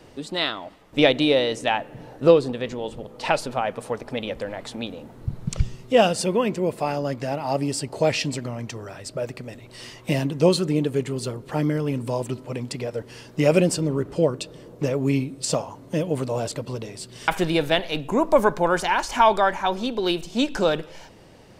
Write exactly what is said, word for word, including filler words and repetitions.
now. The idea is that those individuals will testify before the committee at their next meeting. Yeah, so going through a file like that, obviously questions are going to arise by the committee. And those are the individuals that are primarily involved with putting together the evidence in the report that we saw over the last couple of days. After the event, a group of reporters asked Haugaard how he believed he could